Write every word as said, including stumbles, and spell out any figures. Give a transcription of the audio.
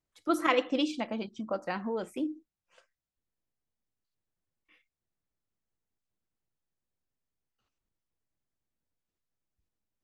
Tipo os Hare Krishna que a gente encontra na rua, assim.